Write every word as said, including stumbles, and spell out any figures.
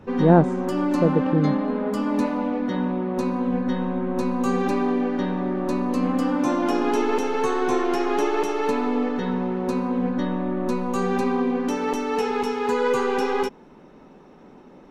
"Yes," said the king.